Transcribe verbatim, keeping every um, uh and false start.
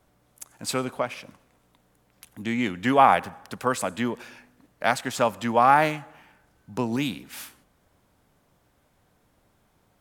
And so the question, do you, do I, to, to personalize, do, ask yourself, do I believe